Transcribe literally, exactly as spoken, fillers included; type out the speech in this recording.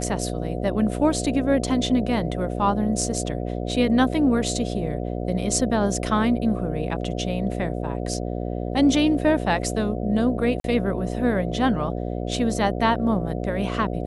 successfully that when forced to give her attention again to her father and sister, she had nothing worse to hear than Isabella's kind inquiry after Jane Fairfax. And Jane Fairfax, though no great favourite with her in general, she was at that moment very happy